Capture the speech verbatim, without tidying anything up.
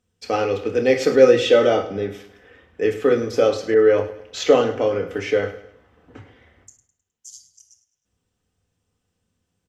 finals. But the Knicks have really showed up, and they've they've proven themselves to be a real strong opponent for sure.